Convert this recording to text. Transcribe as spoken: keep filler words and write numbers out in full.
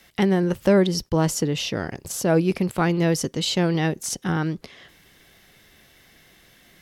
And then the third is Blessed Assurance. So you can find those at the show notes. Um,